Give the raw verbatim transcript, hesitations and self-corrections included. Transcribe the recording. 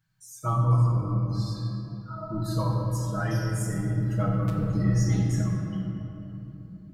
Some of those who saw it slide say it traveled with the same sound.